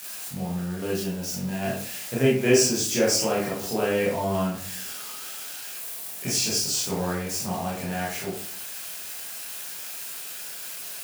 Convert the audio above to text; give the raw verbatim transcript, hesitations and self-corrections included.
Mormon religion, this and that. I think this is just like a play on, it's just a story, it's not like an actual